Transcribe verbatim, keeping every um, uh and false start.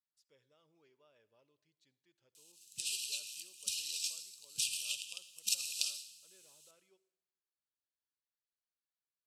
પહેલા હું એવા અહેવાલોથી ચિંતિત હતો કે વિદ્યાર્થીઓ પચૈયપ્પાની કોલેજની આસપાસ ફરતા હતા અને રાહદારીઓ